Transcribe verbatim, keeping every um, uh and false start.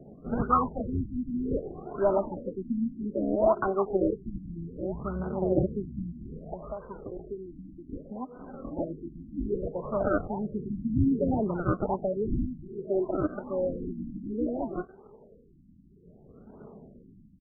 y a las instituciones de algo que es una universidad